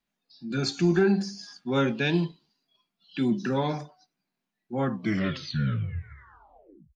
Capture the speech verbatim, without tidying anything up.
The students were then to draw what they had seen.